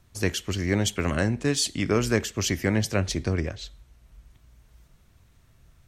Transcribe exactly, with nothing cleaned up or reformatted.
de exposiciones permanentes y dos de exposiciones transitorias.